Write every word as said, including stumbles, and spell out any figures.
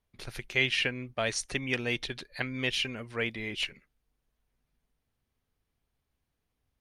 Amplification by stimulated emission of radiation.